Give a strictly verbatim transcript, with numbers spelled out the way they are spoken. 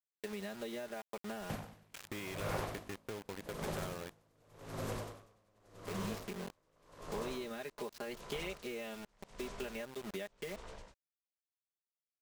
terminando ya la jornada. Sí, la verdad es que estoy un poquito pesado hoy. Buenísimo. Oye Marco, ¿sabes qué? Eh, estoy planeando un viaje